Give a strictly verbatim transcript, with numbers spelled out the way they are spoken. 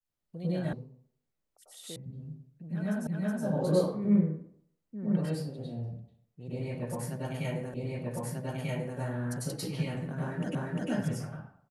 본인은 그치. 근데 항상 근데 항상 얻어 음. 음. 어렸을 때 저는 미래에 꼭 생각해야 된다, 미래에 꼭 생각해야 된다, 저축해야 된다, 맨날 맨날 그러잖아.